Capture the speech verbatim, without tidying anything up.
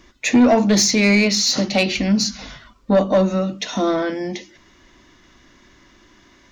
Two of the serious citations were overturned.